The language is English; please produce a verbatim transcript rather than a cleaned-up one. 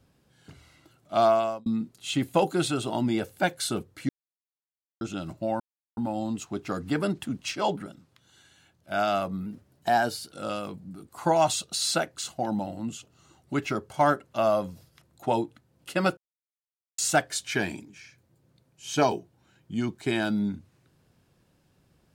Um, she focuses on the effects of puberty and hormones, which are given to children um, as uh, cross-sex hormones, which are part of, quote, chemical sex change. So you can